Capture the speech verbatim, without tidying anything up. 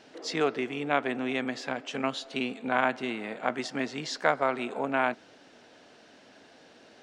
Ciody vína venujeme sa čnosti nádeje, aby sme získavali o nádej